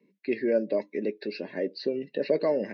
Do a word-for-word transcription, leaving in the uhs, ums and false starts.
gehören dank elektrischer Heizung der Vergangenheit.